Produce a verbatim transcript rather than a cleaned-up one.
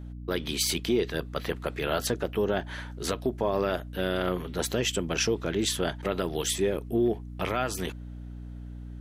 логистики. Это потребкооперация, которая закупала э, достаточно большое количество продовольствия у разных